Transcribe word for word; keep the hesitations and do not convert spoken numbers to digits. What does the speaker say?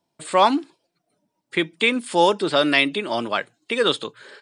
From fifteen four two thousand nineteen onward. ठीक है दोस्तों,